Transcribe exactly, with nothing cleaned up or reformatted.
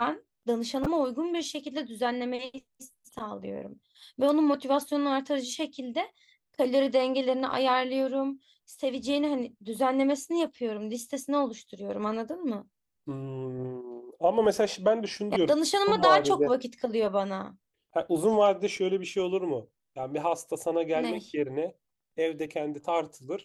ben danışanıma uygun bir şekilde düzenlemeyi sağlıyorum. Ve onun motivasyonunu artırıcı şekilde kalori dengelerini ayarlıyorum. Seveceğini hani düzenlemesini yapıyorum. Listesini oluşturuyorum. Anladın mı? Hmm, ama mesela şi- ben de şunu Ya diyorum. danışanıma Uzun daha çok vadede, vakit kalıyor bana. ha, uzun vadede şöyle bir şey olur mu? Yani bir hasta sana Ne? gelmek yerine evde kendi tartılır.